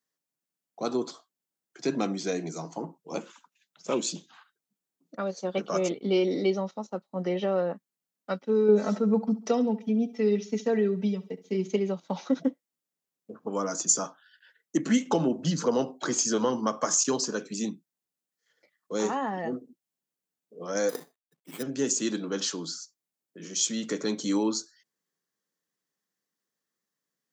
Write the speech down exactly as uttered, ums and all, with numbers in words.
Quoi d'autre? Peut-être m'amuser avec mes enfants, ouais, ça aussi. Ah ouais, c'est vrai C'est que parti. les, les enfants, ça prend déjà euh, un peu, un peu beaucoup de temps, donc limite, euh, c'est ça le hobby en fait, c'est c'est les enfants. Voilà, c'est ça. Et puis, comme hobby, vraiment précisément, ma passion, c'est la cuisine. Ouais, Ah, j'aime ouais, j'aime bien essayer de nouvelles choses. Je suis quelqu'un qui ose